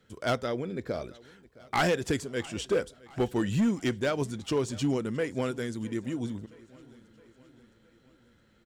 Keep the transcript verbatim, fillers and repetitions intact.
After I went into college, I had to take some extra steps. But for you, if that was the choice that you wanted to make, one of the things that we did for you was